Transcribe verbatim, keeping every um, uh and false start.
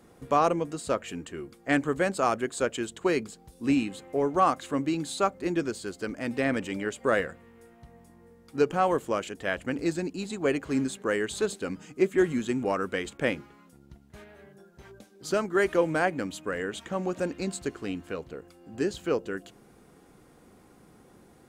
bottom of the suction tube and prevents objects such as twigs, leaves, or rocks from being sucked into the system and damaging your sprayer. The Power Flush attachment is an easy way to clean the sprayer system if you're using water-based paint. Some Graco Magnum sprayers come with an InstaClean filter. This filter